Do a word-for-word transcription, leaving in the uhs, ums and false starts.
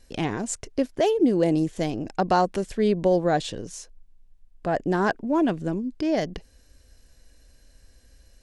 He asked if they knew anything about the three bulrushes, but not one of them did.